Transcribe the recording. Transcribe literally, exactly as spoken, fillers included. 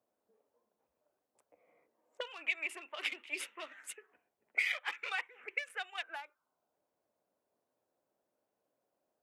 Someone give me some fucking G-spots. I might be somewhat like